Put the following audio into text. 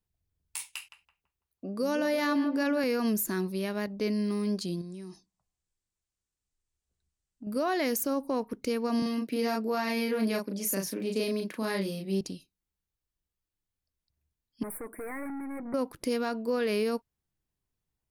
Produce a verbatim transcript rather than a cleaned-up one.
Ggoolo ya Mugalu ey'omusanvu yabadde nnungi nnyo. Ggoolo esooka okuteebwa mu mupiira gwa leero nja kugisasulira emitwalo ebiri. Musoke yalemereddwa okuteeba ggoolo eyo